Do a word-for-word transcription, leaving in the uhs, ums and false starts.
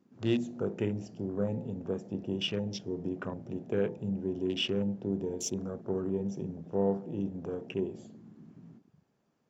This pertains to when investigations will be completed in relation to the Singaporeans involved in the case.